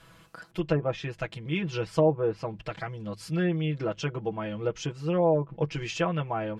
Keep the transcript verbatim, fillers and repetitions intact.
Tutaj właśnie jest taki mit, że sowy są ptakami nocnymi. Dlaczego? Bo mają lepszy wzrok. Oczywiście one mają